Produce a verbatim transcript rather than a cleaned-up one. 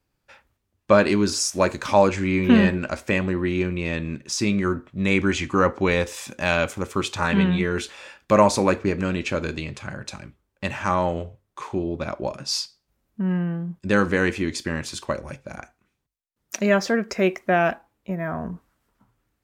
but it was like a college reunion, hmm. a family reunion, seeing your neighbors you grew up with uh, for the first time hmm. in years, but also like we have known each other the entire time, and how cool that was. Hmm. There are very few experiences quite like that. Yeah, I'll sort of take that, you know,